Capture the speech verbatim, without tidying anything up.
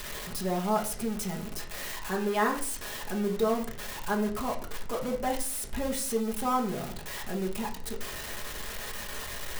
to their heart's content. And the ass, and the dog, and the cock got the best posts in the farmyard, and the cat took